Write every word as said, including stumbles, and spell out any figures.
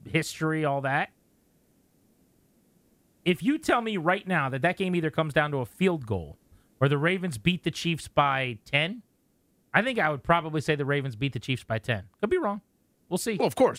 history, all that. If you tell me right now that that game either comes down to a field goal or the Ravens beat the Chiefs by ten, I think I would probably say the Ravens beat the Chiefs by ten. Could be wrong. We'll see. Well, of course.